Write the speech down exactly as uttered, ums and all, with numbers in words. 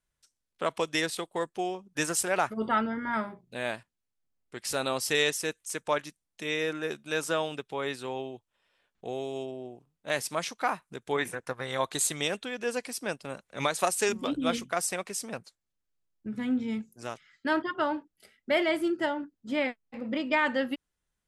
para poder o seu corpo desacelerar. Voltar ao normal. É, porque senão você, você, você pode ter le- lesão depois ou, ou é, se machucar depois, né? Também é o aquecimento e o desaquecimento, né? É mais fácil você ma- Entendi. machucar sem o aquecimento. Entendi. Exato. Não, tá bom. Beleza, então. Diego, obrigada, viu?